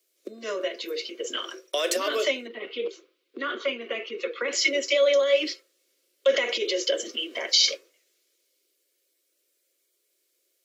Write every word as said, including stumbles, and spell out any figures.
No, that Jewish kid does not. On top I'm not of saying that that kid's not saying that that kid's oppressed in his daily life, but that kid just doesn't need that shit.